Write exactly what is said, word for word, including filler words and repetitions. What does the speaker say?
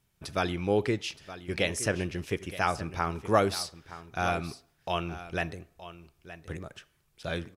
to value mortgage, you're getting seven hundred fifty thousand pounds gross um, on lending, pretty much. So